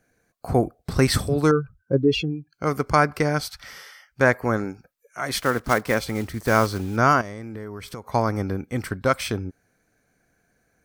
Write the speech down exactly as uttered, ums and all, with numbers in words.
quote, placeholder edition of the podcast. Back when I started podcasting in two thousand nine, they were still calling it an introduction.